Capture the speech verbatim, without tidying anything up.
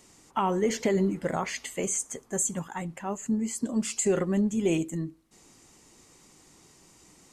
Alle stellen überrascht fest, dass sie noch einkaufen müssen und stürmen die Läden.